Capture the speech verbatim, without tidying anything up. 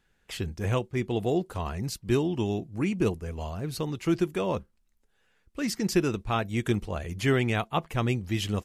to help people of all kinds build or rebuild their lives on the truth of God. Please consider the part you can play during our upcoming Vision